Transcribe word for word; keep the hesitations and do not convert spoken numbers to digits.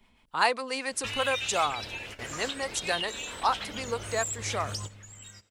I believe it's a put-up job, and them that's done it ought to be looked after sharp.